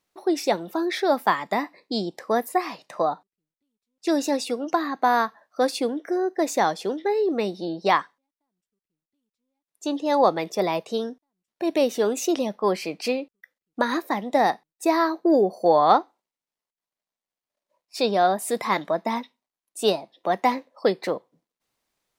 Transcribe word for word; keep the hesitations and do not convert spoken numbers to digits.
会想方设法的一拖再拖，就像熊爸爸和熊哥哥、小熊妹妹一样。今天我们就来听贝贝熊系列故事之麻烦的家务活，是由斯坦伯丹、简伯丹绘著，